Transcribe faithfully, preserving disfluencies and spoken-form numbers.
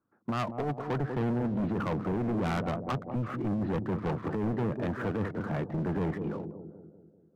maar ook voor degenen die zich al vele jaren actief inzetten voor vrede en gerechtigheid in de regio.